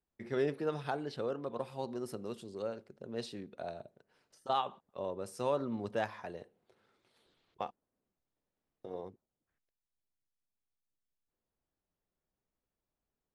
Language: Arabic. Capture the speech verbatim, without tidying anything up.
كمان في كده محل شاورما بروح اخد منه سندوتش صغير كده ماشي، بيبقى صعب اه، بس هو المتاح حاليا. اه